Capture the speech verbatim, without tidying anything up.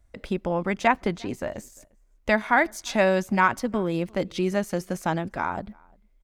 people rejected Jesus. Their hearts chose not to believe that Jesus is the Son of God.